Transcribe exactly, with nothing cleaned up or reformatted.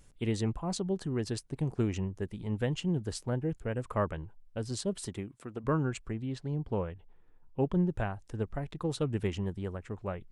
It is impossible to resist the conclusion that the invention of the slender thread of carbon, as a substitute for the burners previously employed, opened the path to the practical subdivision of the electric light.